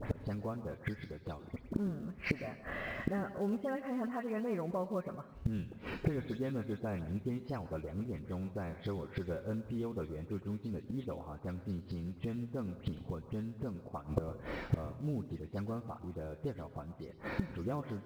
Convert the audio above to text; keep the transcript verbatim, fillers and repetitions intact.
相关的知识的教育。嗯，是的。那我们先来看一下它这个内容包括什么。嗯，这个时间呢是在明天下午的两点钟，在首尔市的 N P O 的援助中心的一楼哈、啊，将进行捐赠品或捐赠款的呃募集的相关法律的介绍环节，主要是